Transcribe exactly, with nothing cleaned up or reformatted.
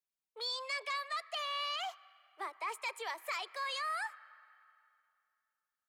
みんな頑張って。私たちは最高よ。